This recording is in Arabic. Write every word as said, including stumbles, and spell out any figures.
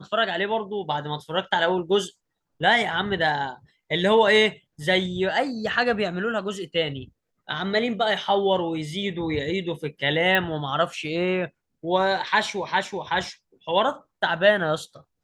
اتفرج عليه برضو بعد ما اتفرجت على اول جزء. لا يا عم، ده اللي هو ايه، زي اي حاجه بيعملوا لها جزء تاني، عمالين بقى يحوروا ويزيدوا ويعيدوا في الكلام وما اعرفش ايه، وحشو حشو حشو، حوارات تعبانه يا اسطى.